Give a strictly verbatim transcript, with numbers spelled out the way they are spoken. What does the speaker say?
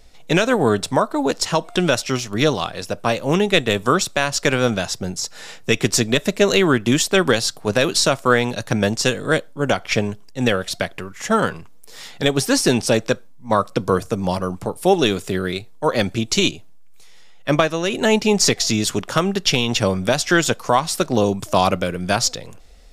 In other words, Markowitz helped investors realize that by owning a diverse basket of investments, they could significantly reduce their risk without suffering a commensurate reduction in their expected return. And it was this insight that marked the birth of modern portfolio theory, or M P T. And by the late nineteen sixties would come to change how investors across the globe thought about investing.